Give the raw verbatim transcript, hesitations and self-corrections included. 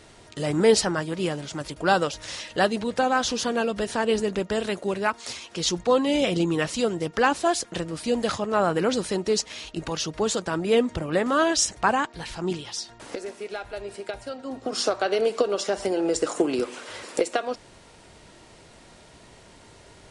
la inmensa mayoría de los matriculados. La diputada Susana López Ares del P P recuerda que supone eliminación de plazas, reducción de jornada de los docentes y, por supuesto, también problemas para las familias. Es decir, la planificación de un curso académico no se hace en el mes de julio. Estamos